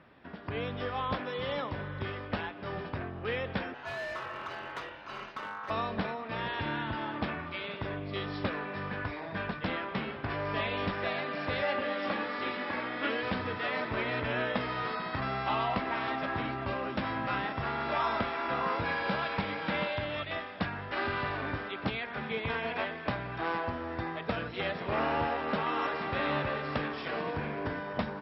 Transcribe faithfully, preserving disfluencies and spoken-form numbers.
When you're on the empty, got nowhere to come on out and get your show. Every saints and sinners you see, losers and winners, all kinds of people you might want to know. But you get it, you can't forget it. It does just one.